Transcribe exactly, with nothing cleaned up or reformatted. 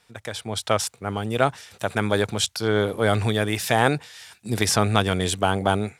Érdekes, most azt nem annyira, tehát nem vagyok most ö, olyan hunyadi fan, viszont nagyon is bánkban